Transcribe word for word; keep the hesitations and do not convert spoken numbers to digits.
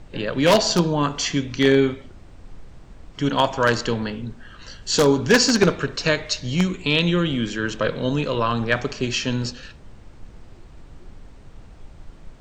Yeah, we also want to give do an authorized domain. So this is going to protect you and your users by only allowing the applications